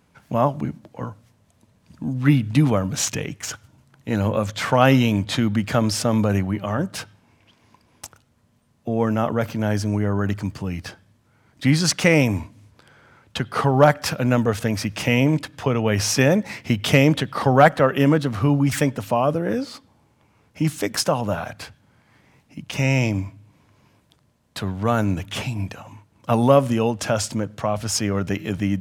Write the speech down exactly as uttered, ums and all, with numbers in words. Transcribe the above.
well, we or redo our mistakes, you know, of trying to become somebody we aren't, or not recognizing we are already complete. Jesus came to correct a number of things. He came to put away sin. He came to correct our image of who we think the Father is. He fixed all that. He came to run the kingdom. I love the Old Testament prophecy or the, the